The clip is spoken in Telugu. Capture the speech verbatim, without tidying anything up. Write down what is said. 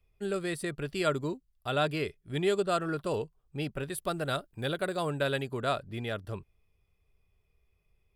లో వేసే ప్రతి అడుగు, అలాగే వినియోగదారులతో మీ ప్రతిస్పందన నిలకడగా ఉండాలని కూడా దీని అర్థం.